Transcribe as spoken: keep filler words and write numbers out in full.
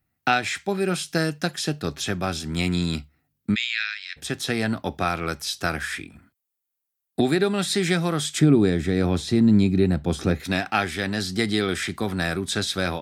Až povyroste, tak se to třeba změní. Mia je přece jen o pár let starší. Uvědomil si, že ho rozčiluje, že jeho syn nikdy neposlechne a že nezdědil šikovné ruce svého